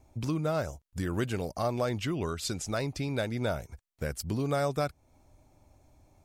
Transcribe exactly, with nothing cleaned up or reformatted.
Blue Nile, the original online jeweler since nineteen ninety-nine. That's Blue Nile dot com.